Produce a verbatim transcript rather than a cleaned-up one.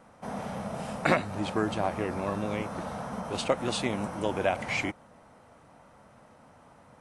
These birds out here normally, you'll start, you'll see them a little bit after shoot.